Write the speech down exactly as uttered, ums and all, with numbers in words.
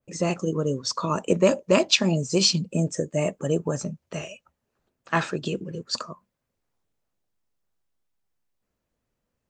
exactly what it was called. It, that, that transitioned into that, but it wasn't that. I forget what it was called.